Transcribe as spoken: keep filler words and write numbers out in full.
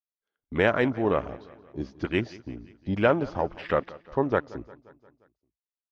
Mehr Einwohner hat, ist Dresden die Landeshauptstadt von Sachsen.